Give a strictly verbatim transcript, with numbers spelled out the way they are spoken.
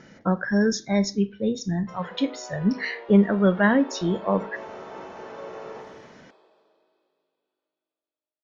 occurs as replacement of gypsum in a variety of